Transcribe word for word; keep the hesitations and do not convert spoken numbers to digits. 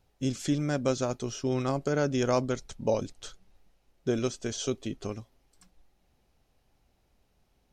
Il film è basato su un'opera di Robert Bolt dello stesso titolo.